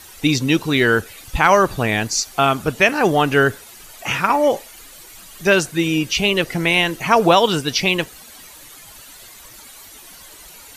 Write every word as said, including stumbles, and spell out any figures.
these nuclear power plants. Um, but then I wonder, how does the chain of command, how well does the chain of